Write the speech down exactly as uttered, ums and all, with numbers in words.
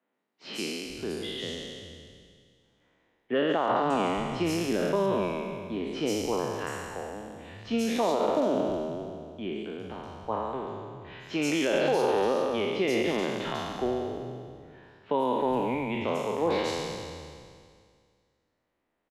且自身。人到中年，经历了风雨，也见过了彩虹，经受了痛苦，也得到欢乐，经历了挫折，也见证了成功。风风雨雨走过多少？